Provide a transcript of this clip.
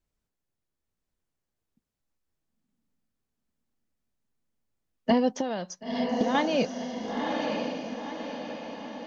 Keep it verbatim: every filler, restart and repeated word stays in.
Evet, evet. Yani